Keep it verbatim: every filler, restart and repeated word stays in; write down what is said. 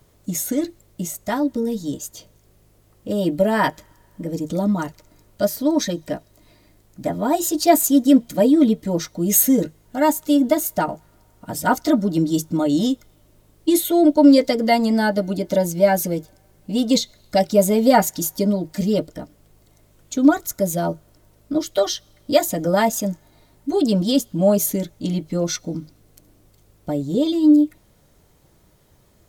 и сыр, и стал было есть. «Эй, брат, — говорит Ламарт, — послушай-ка, давай сейчас съедим твою лепешку и сыр, раз ты их достал, а завтра будем есть мои. И сумку мне тогда не надо будет развязывать. Видишь, как я завязки стянул крепко». Чумарт сказал: «Ну что ж, я согласен, будем есть мой сыр и лепешку». Поели они,